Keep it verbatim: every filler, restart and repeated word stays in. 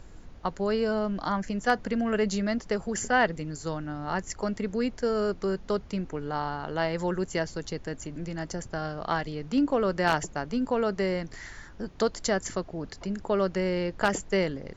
Apoi a înființat primul regiment de husari din zonă. Ați contribuit tot timpul la, la evoluția societății din această arie. Dincolo de asta, dincolo de tot ce ați făcut, dincolo de castele,